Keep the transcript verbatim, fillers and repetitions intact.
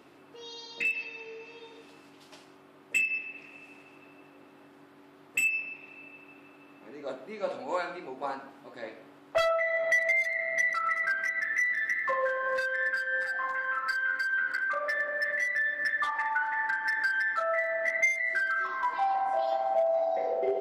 呢個呢個同 O M D 冇關 ，OK。